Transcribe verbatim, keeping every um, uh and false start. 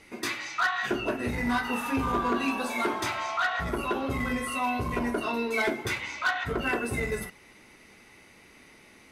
But they cannot defeat the believers like it's on when it's on in its own life. Comparison is